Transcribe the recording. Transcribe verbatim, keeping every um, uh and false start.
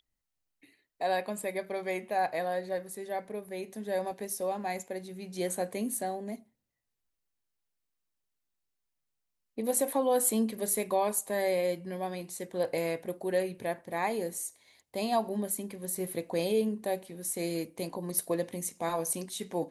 Ela consegue aproveitar, ela já, você já aproveita, já é uma pessoa a mais para dividir essa atenção, né? E você falou assim que você gosta, é, normalmente você pla- é, procura ir para praias. Tem alguma assim que você frequenta, que você tem como escolha principal, assim, que tipo,